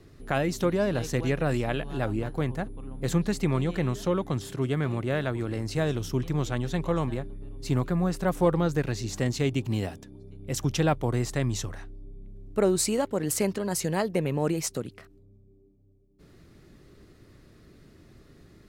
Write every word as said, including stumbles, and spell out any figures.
Cada historia de la serie radial La Vida Cuenta es un testimonio que no solo construye memoria de la violencia de los últimos años en Colombia, sino que muestra formas de resistencia y dignidad. Escúchela por esta emisora. Producida por el Centro Nacional de Memoria Histórica.